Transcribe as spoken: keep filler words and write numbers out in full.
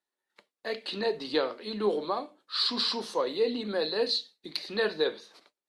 Akken ad d-geɣ iluɣma ccucufeɣ yal imalas deg tnerdabt.